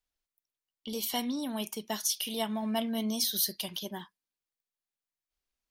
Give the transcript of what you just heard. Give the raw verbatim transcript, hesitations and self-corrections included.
Les familles ont été particulièrement malmenées sous ce quinquennat.